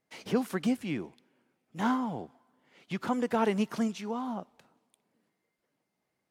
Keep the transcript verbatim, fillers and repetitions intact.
He'll forgive you. No. You come to God and he cleans you up.